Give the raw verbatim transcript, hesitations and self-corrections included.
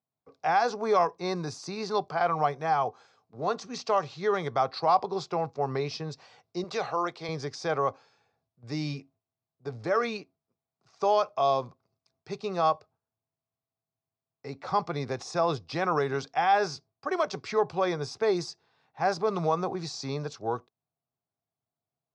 as we are in the seasonal pattern right now, once we start hearing about tropical storm formations into hurricanes, et cetera, the, the very thought of picking up a company that sells generators as pretty much a pure play in the space has been the one that we've seen that's worked